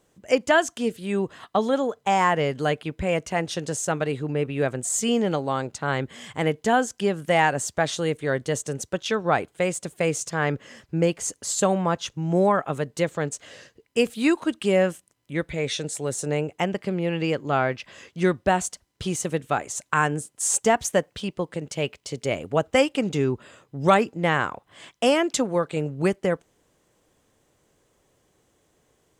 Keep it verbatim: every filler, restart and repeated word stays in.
It does give you a little added, like you pay attention to somebody who maybe you haven't seen in a long time. And it does give that, especially if you're a distance. But you're right. Face-to-face time makes so much more of a difference. If you could give your patients listening and the community at large your best piece of advice on steps that people can take today, what they can do right now, and to working with their